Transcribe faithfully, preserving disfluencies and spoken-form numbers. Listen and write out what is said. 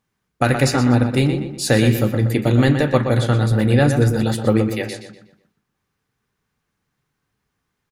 Parque San Martín se hizo principalmente por personas venidas desde las provincias.